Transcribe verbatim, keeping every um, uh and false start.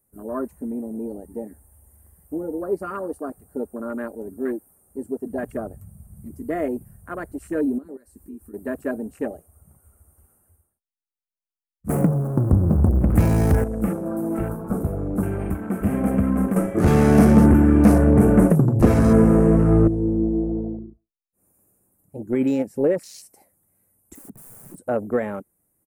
and a large communal meal at dinner. One of the ways I always like to cook when I'm out with a group is with a Dutch oven. And today, I'd like to show you my recipe for a Dutch oven chili. Ingredients list: two pounds of ground